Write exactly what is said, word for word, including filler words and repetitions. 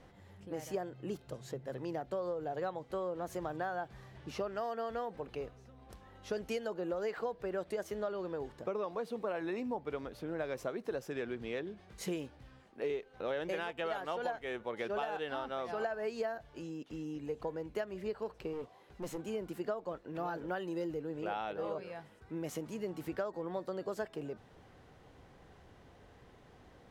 Claro. Decían, listo, se termina todo, largamos todo, no hace más nada. Y yo, no, no, no, porque yo entiendo que lo dejo, pero estoy haciendo algo que me gusta. Perdón, voy a hacer un paralelismo, pero me, se me viene a la cabeza. ¿Viste la serie de Luis Miguel? Sí. Eh, obviamente eh, nada que ver, mira, ¿no? La, porque porque el padre la, no, no... Yo la veía y, y le comenté a mis viejos que me sentí identificado con, no al, no al nivel de Luis Miguel, claro. Pero me sentí identificado con un montón de cosas que le